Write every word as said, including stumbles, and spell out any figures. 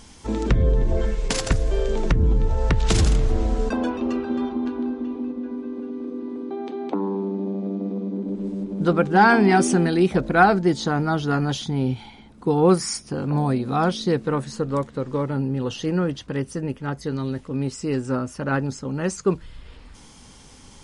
Dobar dan, ja sam Eliha Pravdić, a naš današnji gost, moj i vaš, je profesor doktor Goran Milošinović, predsjednik Nacionalne komisije za saradnju sa UNESCO-om.